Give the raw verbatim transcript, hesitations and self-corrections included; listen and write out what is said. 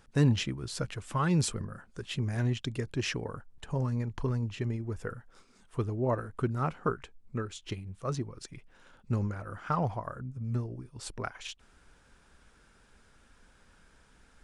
Then she was such a fine swimmer that she managed to get to shore, towing and pulling Jimmy with her, for the water could not hurt Nurse Jane Fuzzy Wuzzy, no matter how hard the mill wheel splashed.